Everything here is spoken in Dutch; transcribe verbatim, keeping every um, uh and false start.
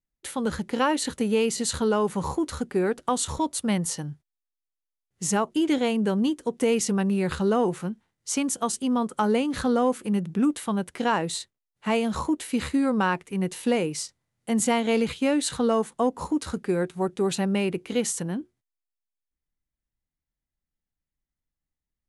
van de gekruisigde Jezus geloven goedgekeurd als Godsmensen. Zou iedereen dan niet op deze manier geloven, sinds als iemand alleen gelooft in het bloed van het kruis, hij een goed figuur maakt in het vlees, en zijn religieus geloof ook goedgekeurd wordt door zijn mede-christenen?